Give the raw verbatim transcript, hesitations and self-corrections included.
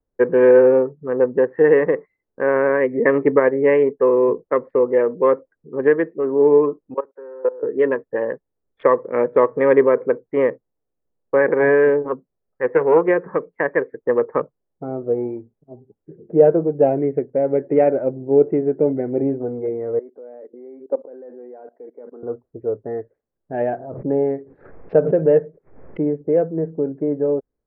फिर मतलब जैसे एग्जाम की बारी आई तो तब सो गया। बहुत मुझे भी तो वो बहुत अ, ये लगता है, चौक अ, चौंकने वाली बात लगती है। पर अ, अब ऐसा हो गया तो अब क्या कर सकते हैं बताओ। हाँ भाई, अब किया तो कुछ जा नहीं सकता है, बट यार अब वो चीजें तो मेमोरीज बन गई हैं भाई। तो यार यही तो पल है जो याद करके अपन लोग खुश होते हैं। हाँ यार, अपने सबसे बेस्ट चीज थी अपने स्कूल की जो